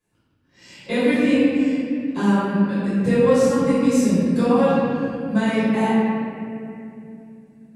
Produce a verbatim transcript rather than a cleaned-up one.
Everything, um, there was something missing. God made